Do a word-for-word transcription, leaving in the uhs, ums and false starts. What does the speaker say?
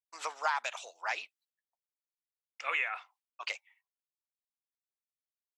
the rabbit hole, right? Oh, yeah. Okay.